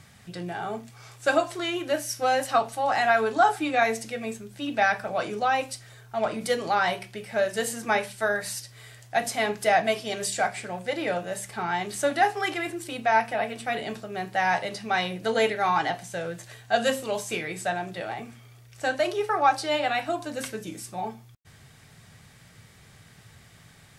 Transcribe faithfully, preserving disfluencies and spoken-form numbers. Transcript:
to know. So hopefully this was helpful, and I would love for you guys to give me some feedback on what you liked, on what you didn't like, because this is my first attempt at making an instructional video of this kind. So definitely give me some feedback, and I can try to implement that into my the later on episodes of this little series that I'm doing. So thank you for watching, and I hope that this was useful.